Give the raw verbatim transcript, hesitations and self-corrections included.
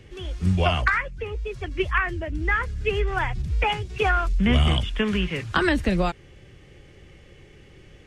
me. Wow. So I think it should be on the naughty list. Thank you. Message wow. deleted. I'm just going to go out.